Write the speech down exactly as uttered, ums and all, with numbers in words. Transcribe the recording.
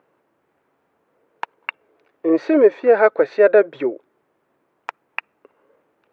Nsi me fie ha kwasiada bio.